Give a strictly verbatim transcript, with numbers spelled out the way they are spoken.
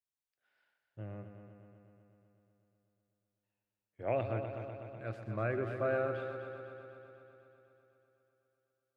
Ja. Ja, halt ersten Mai gefeiert.